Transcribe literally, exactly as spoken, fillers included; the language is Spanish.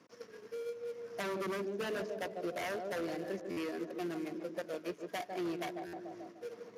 Algunos de los capturados habían recibido entrenamiento terrorista en Irak.